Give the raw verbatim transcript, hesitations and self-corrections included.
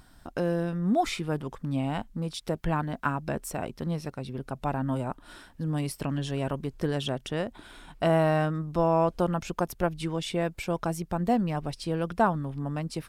y, musi według mnie mieć te plany A, B, C i to nie jest jakaś wielka paranoja z mojej strony, że ja robię tyle rzeczy, y, bo to na przykład sprawdziło się przy okazji pandemii, a właściwie lockdownu, w momencie, w